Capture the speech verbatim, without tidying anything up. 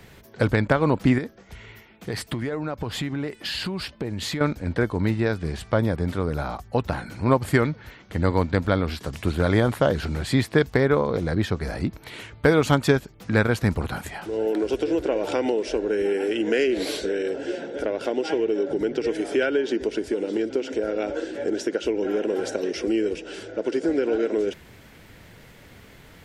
El Pentágono pide estudiar una posible suspensión, entre comillas, de España dentro de la OTAN. Una opción que no contemplan los estatutos de la alianza, eso no existe, pero el aviso queda ahí. Pedro Sánchez le resta importancia. No, nosotros no trabajamos sobre emails, eh, trabajamos sobre documentos oficiales y posicionamientos que haga, en este caso, el gobierno de Estados Unidos. La posición del gobierno de